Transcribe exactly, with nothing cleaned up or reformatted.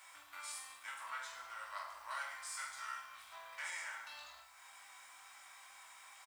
There's information in there about the writing center and